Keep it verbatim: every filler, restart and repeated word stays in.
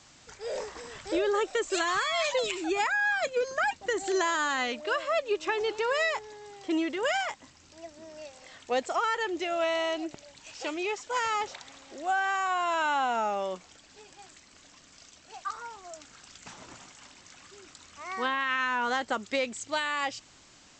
You like the slide? Yeah, you like the slide. Go ahead, you trying to do it? Can you do it? What's Autumn doing? Show me your splash. Wow. Wow, that's a big splash.